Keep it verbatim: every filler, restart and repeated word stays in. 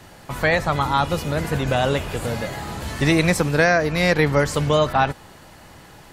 V sama A tuh sebenarnya bisa dibalik gitu. Jadi ini sebenarnya ini reversible kan.